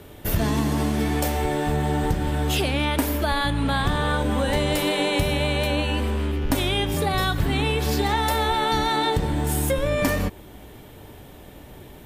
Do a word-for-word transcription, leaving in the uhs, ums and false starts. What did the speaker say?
Can't find my way. If salvation